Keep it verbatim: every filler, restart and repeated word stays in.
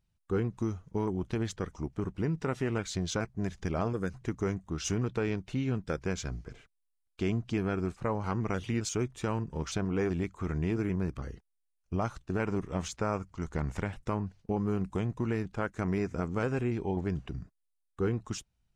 Göngu- og útivistarklúbbur Blindrafélagsins efnir til aðventugöngu sunnudaginn tíunda desember. Gengið verður frá Hamrahlíð sautján og sem leið liggur niður í miðbæ. Lagt verður af stað klukkan þrettán og mun gönguleið taka mið af veðri og vindum. Göngust